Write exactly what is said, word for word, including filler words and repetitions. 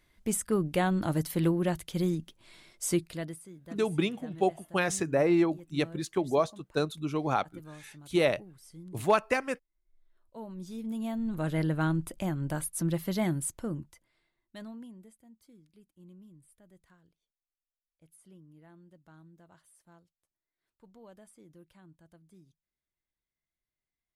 vid skuggan av ett förlorat krig, cyklade sida. Eu brinco um pouco com essa ideia e, eu, e é por isso que eu gosto tanto do jogo rápido, que é, vou até a metade. Omgivningen var relevant endast som referenspunkt, men hon mindes den tydligt in i minsta detalj. Ett slingrande band av asfalt, på båda sidor kantat av dik.